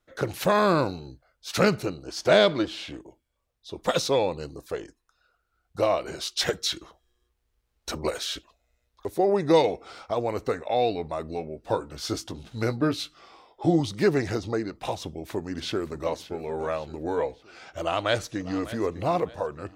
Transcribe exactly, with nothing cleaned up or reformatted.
confirm, strengthen, establish you. So press on in the faith. God has checked you to bless you. Before we go, I want to thank all of my Global Partner System members whose giving has made it possible for me to share the gospel around the world. And I'm asking you, if you are not a partner,